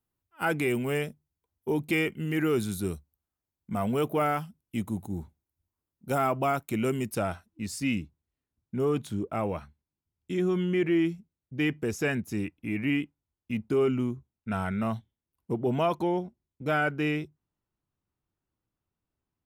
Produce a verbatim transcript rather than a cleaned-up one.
a ga-enwe oke mmiri ozuzo ma nwekwa ikuku ga-agba kilomita isii n'otu awa. Ihu mmiri dị pesenti iri itoolu na anọ. Okpomọkụ ga-adị